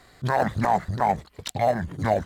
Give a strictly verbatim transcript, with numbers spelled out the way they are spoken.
Nom nom nom nom nom.